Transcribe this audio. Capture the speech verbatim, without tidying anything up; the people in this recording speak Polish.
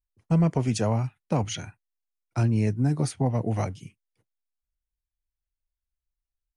Mama powiedziała: dobrze. Ani jednego słowa uwagi.